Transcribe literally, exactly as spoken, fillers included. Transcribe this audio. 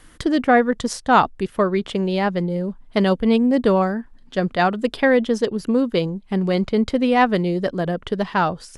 to the driver to stop before reaching the avenue, and opening the door, jumped out of the carriage as it was moving and went into the avenue that led up to the house.